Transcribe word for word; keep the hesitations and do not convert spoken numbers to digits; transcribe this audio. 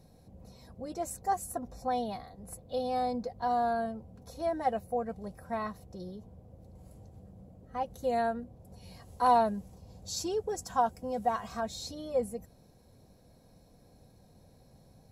We discussed some plans, and um, Kim at Affordably Crafty, hi Kim, um, she was talking about how she is